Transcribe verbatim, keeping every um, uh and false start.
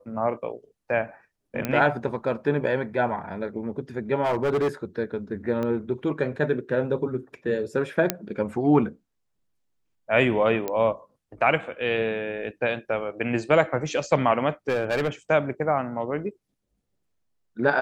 النهارده وبتاع. انت فاهمني؟ عارف، انت فكرتني بايام الجامعه. انا لما كنت في الجامعه وبدرس كنت كنت كان الدكتور كان كاتب الكلام ده كله في الكتاب، بس انا مش فاكر ده كان في اولى. ايوه ايوه اه. انت عارف آه، انت انت بالنسبه لك ما فيش اصلا معلومات آه، غريبه شفتها قبل كده عن الموضوع دي؟ لا